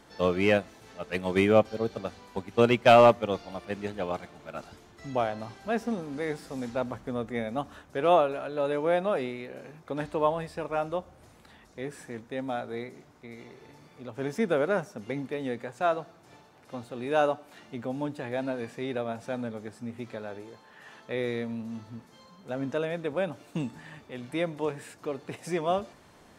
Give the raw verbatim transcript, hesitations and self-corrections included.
Todavía la tengo viva, pero ahorita es un poquito delicada, pero con las diez ya va recuperada. Bueno, son, son etapas que uno tiene, ¿no? Pero lo de bueno, y con esto vamos a ir cerrando, es el tema de, eh, y los felicito, ¿verdad? veinte años de casado, consolidado y con muchas ganas de seguir avanzando en lo que significa la vida. Eh, lamentablemente, bueno, el tiempo es cortísimo.